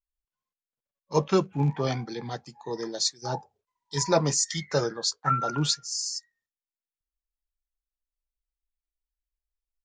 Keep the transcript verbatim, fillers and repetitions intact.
Otro punto emblemático de la ciudad es la Mezquita de los Andaluces.